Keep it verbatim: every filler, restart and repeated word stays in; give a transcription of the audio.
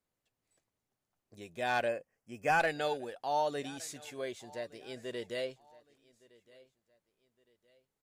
You gotta, you gotta know with all of these situations at the end of the day,